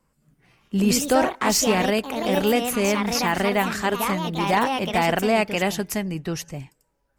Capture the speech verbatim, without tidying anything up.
Listor asiarrek erletzeen sarreran jartzen dira eta erleak erasotzen dituzte.